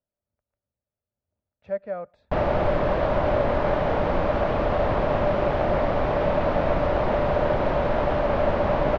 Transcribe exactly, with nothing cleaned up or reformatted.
check out